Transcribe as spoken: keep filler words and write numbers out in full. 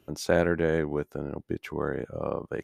on Saturday with an obituary of a